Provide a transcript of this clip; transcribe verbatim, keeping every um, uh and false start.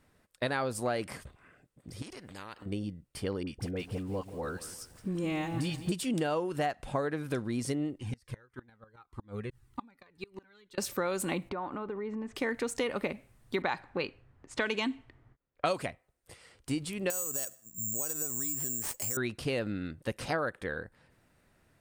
And I was like, he did not need Tilly to make him look worse. Yeah. Did, did you know that part of the reason his character never got promoted? Oh my god, you literally just froze and I don't know the reason his character stayed. Okay, you're back. Wait, start again. Okay. Did you know that one of the reasons Harry Kim, the character,